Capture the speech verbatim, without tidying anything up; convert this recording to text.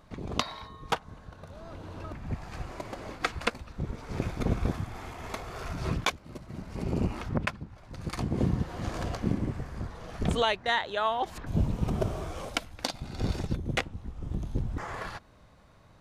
It's like that, y'all.